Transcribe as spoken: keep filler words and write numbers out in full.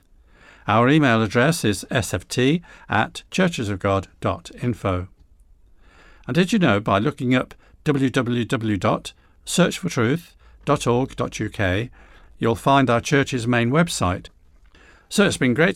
Our email address is s f t at churches of god dot info. And did you know, by looking up w w w dot search for truth dot org dot u k, you'll find our church's main website. So it's been great